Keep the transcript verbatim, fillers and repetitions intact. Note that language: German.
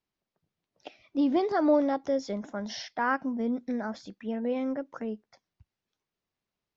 Die Wintermonate sind von starken Winden aus Sibirien geprägt.